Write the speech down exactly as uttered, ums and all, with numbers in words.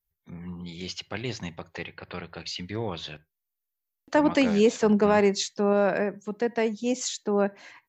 М, Есть и полезные бактерии, которые как симбиозы Это вот и помогают. есть, он М, говорит, что э, вот это есть, что